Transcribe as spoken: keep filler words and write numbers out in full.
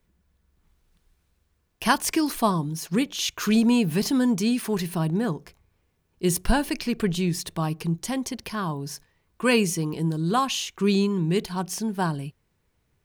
Catskill Farms' rich, creamy, vitamin D fortified milk is perfectly produced by contented cows grazing in the lush, green mid-Hudson Valley.